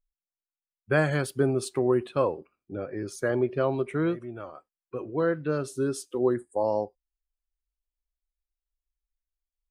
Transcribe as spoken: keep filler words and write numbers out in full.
That has been the story told. Now, is Sammy telling the truth? Maybe not. But where does this story fall